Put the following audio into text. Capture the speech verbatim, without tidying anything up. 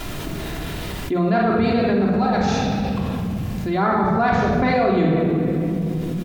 You'll never beat it in the flesh. The arm of flesh will fail you.